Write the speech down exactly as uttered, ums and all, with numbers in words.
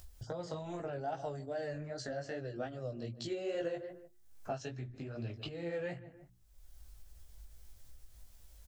Los juegos son un relajo, igual el niño se hace del baño donde quiere, hace pipí donde quiere.